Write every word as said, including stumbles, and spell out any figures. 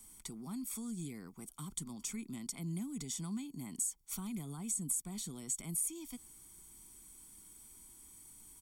to one full year with optimal treatment and no additional maintenance. Find a licensed specialist and see if it...